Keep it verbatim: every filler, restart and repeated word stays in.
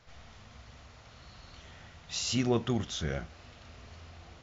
сила Турция.